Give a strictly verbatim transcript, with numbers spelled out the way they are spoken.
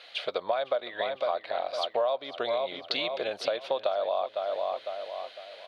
For the Mind Body Green podcast, where I'll be bringing you deep and insightful dialogue.